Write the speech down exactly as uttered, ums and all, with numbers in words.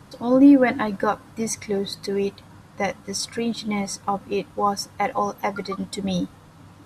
Only when I got this close to it that the strangeness of it was at all evident to me.